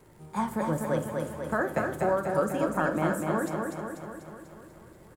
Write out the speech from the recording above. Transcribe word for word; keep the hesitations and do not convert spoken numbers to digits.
Effortlessly. Perfect for cozy apartments or